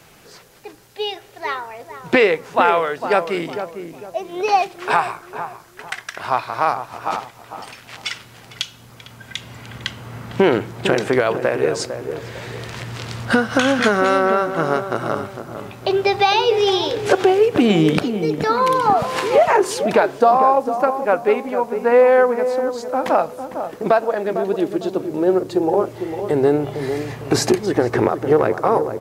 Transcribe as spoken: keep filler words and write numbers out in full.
The big flowers. Big flowers, big flowers. Yucky. Yucky. And this. Ah, ah, ha, ha, ha, ha, ha. Hmm, trying to figure out what that is. And the baby. The baby. And the doll. Yes, we got dolls and stuff. We got a baby over there. We got so much stuff. And by the way, I'm going to be with you for just a minute or two more. And then the students are going to come up and you're like, oh.